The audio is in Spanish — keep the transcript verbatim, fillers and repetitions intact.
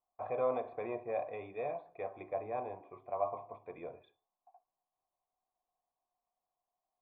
trajeron experiencia e ideas que aplicarían en sus trabajos posteriores.